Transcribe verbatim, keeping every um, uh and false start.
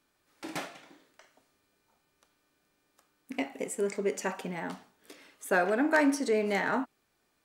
Yep, it's a little bit tacky now. So what I'm going to do now